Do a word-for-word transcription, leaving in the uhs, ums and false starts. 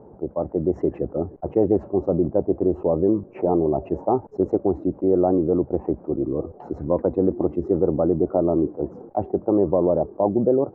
pe parte de secetă. Aceeași responsabilitate trebuie să o avem și anul acesta, să se constituie la nivelul prefecturilor, să se facă acele procese verbale de calamități. Așteptăm evaluarea pagubelor